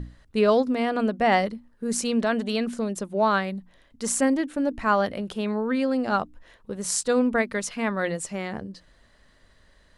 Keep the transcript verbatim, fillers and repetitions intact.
The old man on the bed, who seemed under the influence of wine, descended from the pallet and came reeling up with a stonebreaker's hammer in his hand.